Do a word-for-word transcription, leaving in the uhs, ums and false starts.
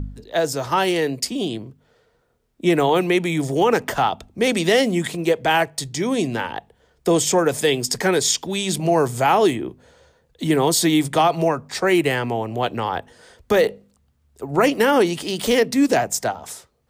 as a high-end team, you know, and maybe you've won a cup, maybe then you can get back to doing that, those sort of things to kind of squeeze more value, you know, so you've got more trade ammo and whatnot. But right now, you, you can't do that stuff.